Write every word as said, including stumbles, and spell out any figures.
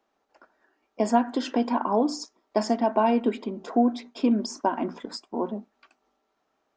Er sagte später aus, dass er dabei durch den Tod Kims beeinflusst wurde.